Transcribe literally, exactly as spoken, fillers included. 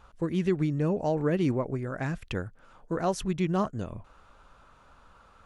For either we know already what we are after, or else we do not know.